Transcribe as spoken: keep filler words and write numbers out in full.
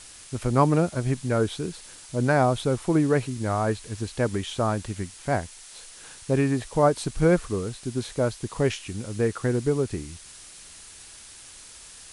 The phenomena of hypnosis are now so fully recognized as established scientific facts that it is quite superfluous to discuss the question of their credibility.